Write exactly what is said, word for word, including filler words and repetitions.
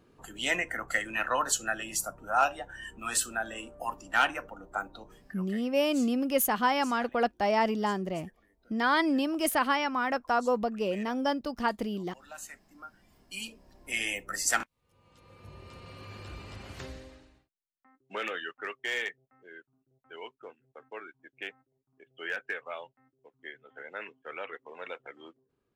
que viene. Creo que hay un error, es una ley estatutaria, no es una ley ordinaria, por lo tanto... ನೀವೇ ನಿಮ್ಗೆ ಸಹಾಯ ಮಾಡ್ಕೊಳಕ್ ತಯಾರಿಲ್ಲ ಅಂದ್ರೆ ನಾನ್ ನಿಮ್ಗೆ ಸಹಾಯ ಮಾಡೋಕ್ಕಾಗೋ ಬಗ್ಗೆ ನಂಗಂತೂ ಖಾತ್ರಿ ಇಲ್ಲ. Bueno, yo creo que eh, debo comenzar por decir que estoy aterrado porque nos habían anunciado la reforma de la salud